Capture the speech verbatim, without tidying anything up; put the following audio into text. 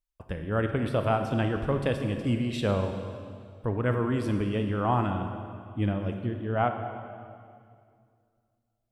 out there. You're already putting yourself out, and so now you're protesting a T V show for whatever reason, but yet you're on a, you know, like you're, you're out